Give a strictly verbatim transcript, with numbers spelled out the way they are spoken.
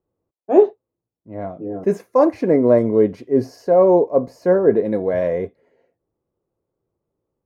Right? Yeah. yeah. This functioning language is so absurd in a way.